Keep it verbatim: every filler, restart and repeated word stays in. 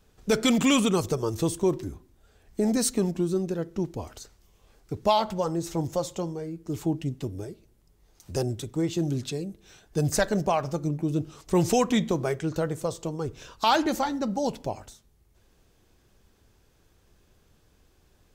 The conclusion of the month. So Scorpio. In this conclusion, there are two parts. The part one is from first of May till fourteenth of May. Then the equation will change. Then second part of the conclusion from fourteenth of May till thirty-first of May. I'll define the both parts.